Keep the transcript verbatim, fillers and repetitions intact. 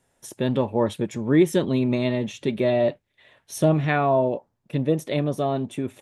Spindlehorse, which recently managed to get somehow convinced Amazon to